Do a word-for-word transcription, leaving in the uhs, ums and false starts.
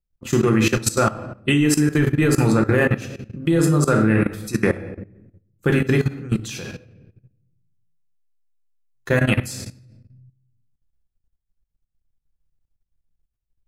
чудовищем сам, и если ты в бездну заглянешь, бездна заглянет в тебя. Фридрих Ницше. Конец.